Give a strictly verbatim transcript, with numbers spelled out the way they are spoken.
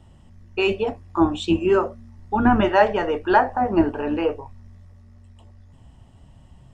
Ella consiguió una medalla de plata en el relevo.